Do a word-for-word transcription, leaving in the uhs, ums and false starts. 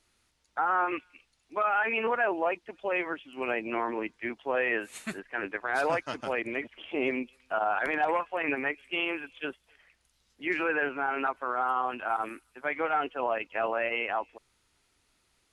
Um, well, I mean, what I like to play versus what I normally do play is, is kind of different. I like to play mixed games. Uh, I mean, I love playing the mixed games. It's just, usually there's not enough around. Um, if I go down to, like, L A, I'll play